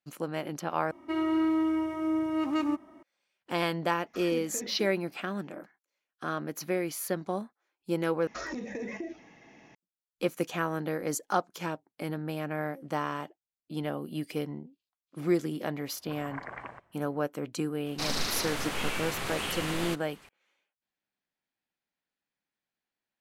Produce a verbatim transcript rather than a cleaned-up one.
implement into our, and that is sharing your calendar. Um, it's very simple. You know, where if the calendar is upkept in a manner that, you know, you can really understand, you know, what they're doing and it serves a purpose. But to me, like,